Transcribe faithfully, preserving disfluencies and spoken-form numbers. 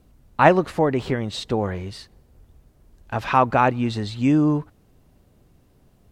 I look forward to hearing stories of how God uses you